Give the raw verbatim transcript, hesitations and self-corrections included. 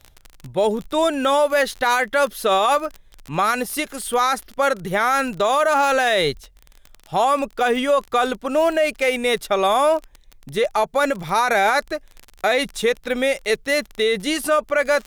बहुतो नव स्टार्टअप सब मानसिक स्वास्थ्य पर ध्यान दऽ रहल अछि! हम कहियो कल्पनो नहि कयने छलहुँ जे अपन भारत एहि क्षेत्रमे एते तेजीसँ प्रगति